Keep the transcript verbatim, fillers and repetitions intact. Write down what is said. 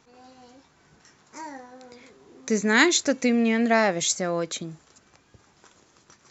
ты знаешь что ты мне нравишься очень